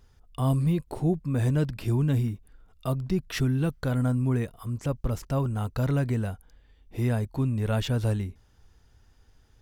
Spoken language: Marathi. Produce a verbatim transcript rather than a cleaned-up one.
आम्ही खूप मेहनत घेऊनही अगदी क्षुल्लक कारणांमुळे आमचा प्रस्ताव नाकारला गेला हे ऐकून निराशा झाली.